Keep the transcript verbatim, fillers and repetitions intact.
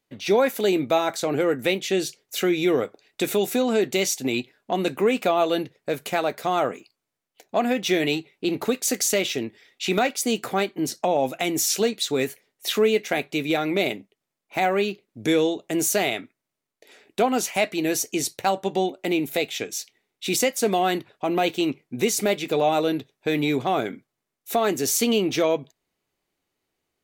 joyfully embarks on her adventures through Europe to fulfill her destiny on the Greek island of Kalakairi. On her journey, in quick succession, she makes the acquaintance of and sleeps with three attractive young men, Harry, Bill and Sam. Donna's happiness is palpable and infectious. She sets her mind on making this magical island her new home, finds a singing job